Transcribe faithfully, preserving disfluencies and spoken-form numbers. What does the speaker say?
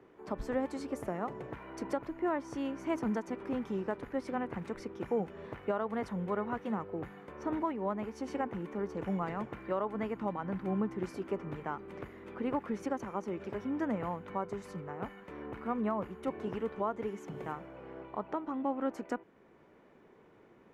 접수를 해주시겠어요? 직접 투표할 시 새 전자체크인 기기가 투표 시간을 단축시키고 여러분의 정보를 확인하고 선거요원에게 실시간 데이터를 제공하여 여러분에게 더 많은 도움을 드릴 수 있게 됩니다. 그리고 글씨가 작아서 읽기가 힘드네요. 도와줄 수 있나요? 그럼요. 이쪽 기기로 도와드리겠습니다. 어떤 방법으로 직접